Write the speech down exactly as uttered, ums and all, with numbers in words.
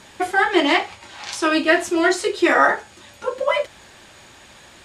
for a minute so he gets more secure. But boy,